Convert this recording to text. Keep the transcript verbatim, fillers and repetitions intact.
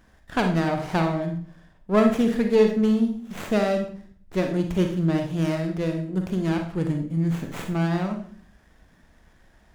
"Come now, Helen, won't you forgive me?" he said, gently taking my hand and looking up with an innocent smile.